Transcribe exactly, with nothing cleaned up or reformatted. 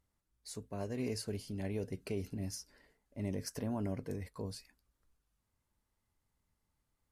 Su padre es originario de Caithness, en el extremo norte de Escocia.